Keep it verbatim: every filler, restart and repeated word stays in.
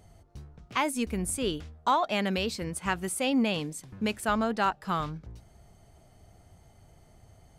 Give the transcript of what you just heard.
As you can see, all animations have the same names, Mixamo dot com.